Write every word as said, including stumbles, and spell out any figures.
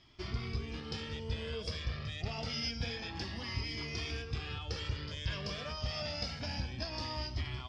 While we live in the wind, and when all is said and done,